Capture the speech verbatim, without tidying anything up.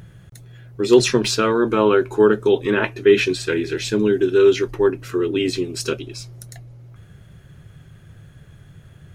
Results from cerebellar cortical inactivation studies are similar to those reported for lesion studies.